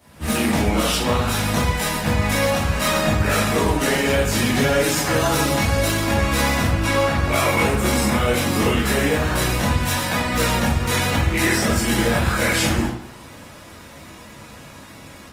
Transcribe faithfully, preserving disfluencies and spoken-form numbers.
Ему нашла, как долго я тебя искал. Об этом знаю только я, и за тебя хочу.